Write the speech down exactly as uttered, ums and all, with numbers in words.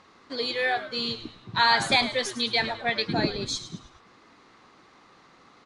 leader of the uh, centrist New Democratic Coalition.